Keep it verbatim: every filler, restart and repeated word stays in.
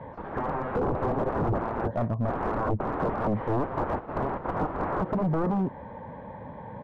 Einfach mal auf den Boden.